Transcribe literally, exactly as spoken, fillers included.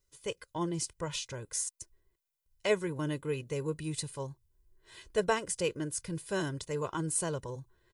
thick, honest brushstrokes. Everyone agreed they were beautiful. The bank statements confirmed they were unsellable,